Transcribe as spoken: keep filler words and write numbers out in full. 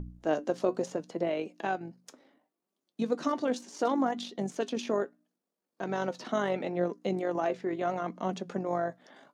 the, the focus of today. Um, you've accomplished so much in such a short amount of time in your in your life. You're a young entrepreneur.